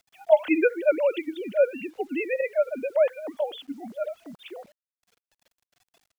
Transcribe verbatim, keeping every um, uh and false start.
Auch hindert wieder Leute gesundheitliche Probleme der Garten der weiteren Ausübung seiner Funktion.